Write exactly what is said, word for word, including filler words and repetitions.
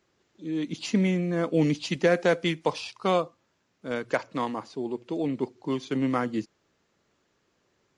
iki min on ikidə də bir başqa qətnaməsi olubdu, on doqquz Müməyyizdə.